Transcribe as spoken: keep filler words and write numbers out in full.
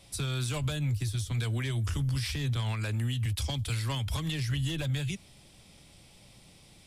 urbaines qui se sont déroulées au Clos Boucher dans la nuit du trente juin au premier juillet, la mairie